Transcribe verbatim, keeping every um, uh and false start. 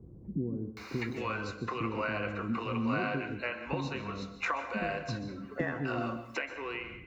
was political, was political ad after political ad, and, and mostly it was Trump ads. Yeah. Uh, thankfully,